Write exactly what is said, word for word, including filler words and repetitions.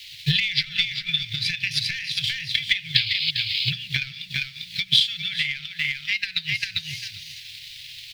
Les joueurs de cette espèce sont pépérulents, non blancs, comme ceux de Léa, Léa et Nanansi.